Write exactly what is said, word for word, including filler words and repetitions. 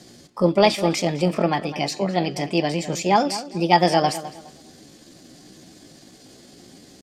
Compleix funcions informàtiques, organitzatives i socials lligades a l'Estat.